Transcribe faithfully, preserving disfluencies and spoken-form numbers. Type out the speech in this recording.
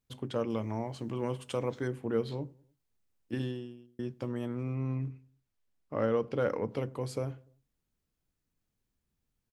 escucharla, ¿no? Siempre es bueno escuchar Rápido y Furioso. Y, y también, a ver, otra, otra cosa.